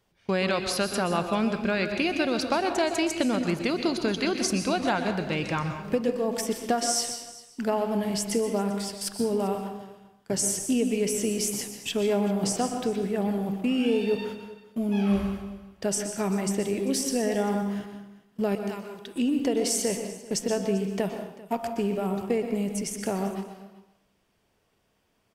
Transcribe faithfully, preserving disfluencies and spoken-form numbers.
ko Eiropas sociālā fonda projekta ietvaros paredzēts īstenot līdz divi tūkstoši divdesmit otrā gada beigām. Pedagogs ir tas galvenais cilvēks skolā, kas ieviesīs šo jauno saturu, jauno pieeju, un tas, kā mēs arī uzsvērām, lai tā būtu interese, kas radīta aktīvā, pētnieciskā